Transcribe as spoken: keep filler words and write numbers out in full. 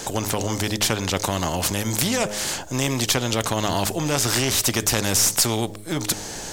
Grund, warum wir die Challenger Corner aufnehmen. Wir nehmen die Challenger Corner auf, um das richtige Tennis zu